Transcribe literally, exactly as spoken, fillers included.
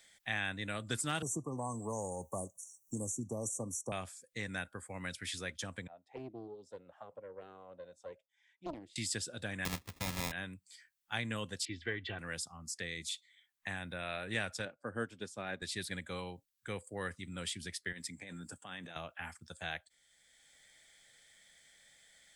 And, you know, that's not a super long role, but, you know, she does some stuff in that performance where she's like jumping on tables and hopping around. And it's like, you know, she's just a dynamic performer. And I know that she's very generous on stage. And uh, yeah, to, for her to decide that she was going to go go forth, even though she was experiencing pain, and to find out after the fact